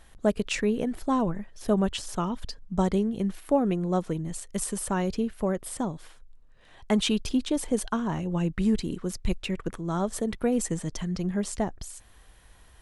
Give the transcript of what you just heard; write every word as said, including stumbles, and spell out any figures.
Like a tree in flower, so much soft, budding, informing loveliness is society for itself. And she teaches his eye why beauty was pictured with loves and graces attending her steps.